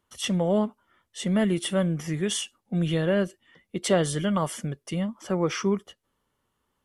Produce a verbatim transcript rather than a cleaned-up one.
tettimɣur simmal yettban-d deg-s umgarad yettaɛezlen ɣef tmetti, tawacult